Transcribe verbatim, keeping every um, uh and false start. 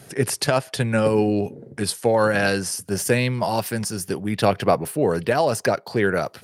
it's tough to know as far as the same offenses that we talked about before. Dallas got cleared up